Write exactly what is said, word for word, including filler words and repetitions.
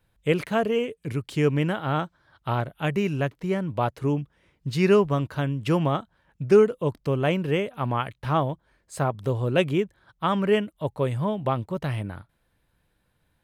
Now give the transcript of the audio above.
ᱮᱞᱠᱷᱟ ᱨᱮ ᱨᱩᱠᱷᱤᱭᱟᱹ ᱢᱮᱱᱟᱜᱼᱟ ᱟᱨ ᱟᱹᱰᱤ ᱞᱟᱹᱠᱛᱤᱭᱟᱱ ᱵᱟᱛᱷᱨᱩᱢ, ᱡᱤᱨᱟᱹᱣ ᱵᱟᱝᱠᱷᱟᱱ ᱡᱚᱢᱟᱜ, ᱫᱟᱹᱲ ᱚᱠᱛᱚ ᱞᱟᱭᱤᱱ ᱨᱮ ᱟᱢᱟᱜ ᱴᱷᱟᱣ ᱥᱟᱵ ᱫᱚᱦᱚ ᱞᱟᱹᱜᱤᱫ ᱟᱢ ᱨᱮᱱ ᱚᱠᱚᱭ ᱦᱚᱸ ᱵᱟᱝ ᱠᱚ ᱛᱟᱦᱮᱱᱟ ᱾